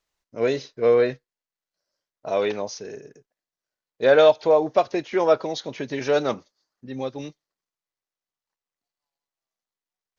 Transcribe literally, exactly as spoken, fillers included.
Oui, oui, oui. Ah oui, non, c'est. Et alors, toi, où partais-tu en vacances quand tu étais jeune? Dis-moi donc.